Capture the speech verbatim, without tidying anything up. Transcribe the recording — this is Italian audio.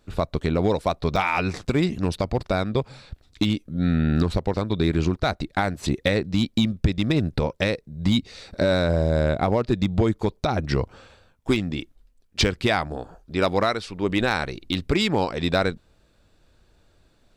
il fatto che il lavoro fatto da altri non sta portando I, mh, non sta portando dei risultati, anzi è di impedimento, è di eh, a volte di boicottaggio. Quindi cerchiamo di lavorare su due binari. Il primo è di dare